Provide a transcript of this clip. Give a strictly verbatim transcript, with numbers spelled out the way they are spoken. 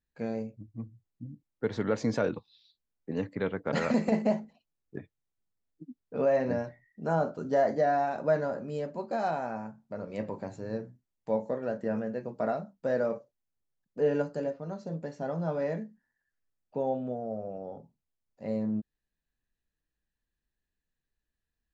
Ok. Ujú. Pero celular sin saldo. Tenías que ir a recargar. Sí, sí. Bueno, no, tú- ya, ya, bueno, mi época, bueno, mi época hace poco relativamente comparado, pero eh, los teléfonos se empezaron a ver como